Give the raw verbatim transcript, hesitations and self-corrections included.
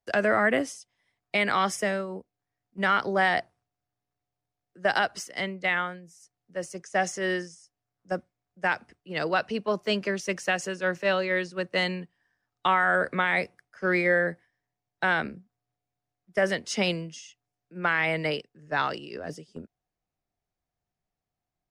other artists, and also not let the ups and downs, the successes, the that you know what people think are successes or failures within our my career um, doesn't change my innate value as a human.